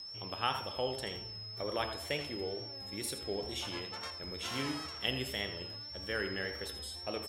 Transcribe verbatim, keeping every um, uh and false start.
On behalf of the whole team, I would like to thank you all for your support this year and wish you and your family a very Merry Christmas. I look